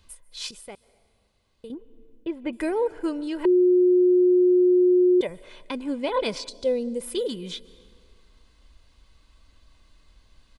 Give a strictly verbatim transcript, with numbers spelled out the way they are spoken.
she said, is the girl whom you have and who vanished during the siege.